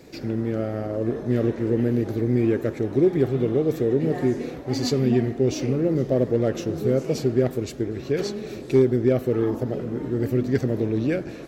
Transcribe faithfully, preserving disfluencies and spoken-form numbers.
Είναι μια, μια ολοκληρωμένη εκδρομή για κάποιο γκρουπ, γι' αυτόν τον λόγο θεωρούμε ότι μέσα σε ένα γενικό σύνολο με πάρα πολλά αξιοθέατα σε διάφορες περιοχές και με, διάφορη, με διαφορετική θεματολογία